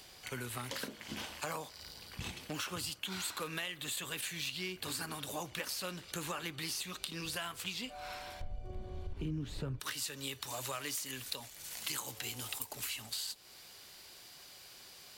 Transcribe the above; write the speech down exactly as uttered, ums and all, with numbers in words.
peut le vaincre. Alors, on choisit tous, comme elle, de se réfugier dans un endroit où personne peut voir les blessures qu'il nous a infligées. Et nous sommes prisonniers pour avoir laissé le temps dérober notre confiance.